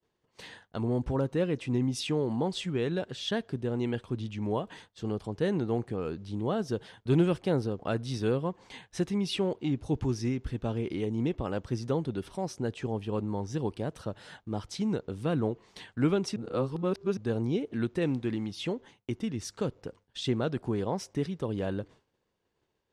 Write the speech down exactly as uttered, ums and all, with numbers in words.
Un moment pour la Terre est une émission mensuelle chaque dernier mercredi du mois sur notre antenne, donc euh, dinoise, de neuf heures quinze à dix heures. Cette émission est proposée, préparée et animée par la présidente de France Nature Environnement zéro quatre, Martine Vallon. Le vingt-six août dernier, le thème de l'émission était les SCOT, schéma de cohérence territoriale.